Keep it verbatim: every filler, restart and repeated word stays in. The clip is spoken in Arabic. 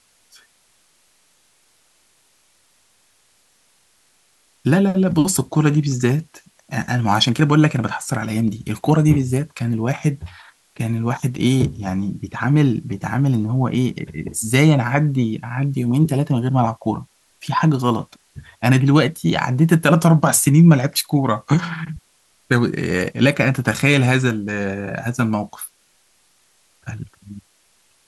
لا لا لا، بص الكوره دي بالذات، انا عشان كده بقول لك انا بتحسر على الايام دي. الكوره دي بالذات كان الواحد كان الواحد ايه يعني، بيتعامل بيتعامل ان هو ايه، ازاي انا اعدي اعدي يومين ثلاثه من غير ما العب كوره؟ في حاجه غلط. انا دلوقتي عديت الثلاث اربع سنين ما لعبتش كوره. طب، آه، لك ان تتخيل هذا ال- هذا الموقف.